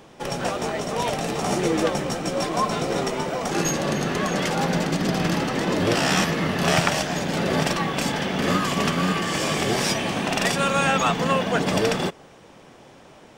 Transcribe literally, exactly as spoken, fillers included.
Hay que la rueda de abajo, no lo he puesto.